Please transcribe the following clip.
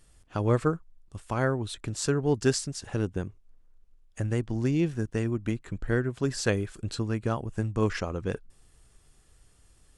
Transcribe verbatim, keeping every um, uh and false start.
However, the fire was a considerable distance ahead of them, and they believed that they would be comparatively safe until they got within bowshot of it.